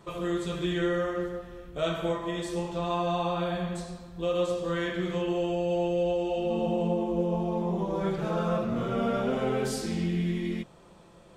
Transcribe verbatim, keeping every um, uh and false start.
the fruits of the earth, and for peaceful times, let us pray to the Lord. Lord, have mercy.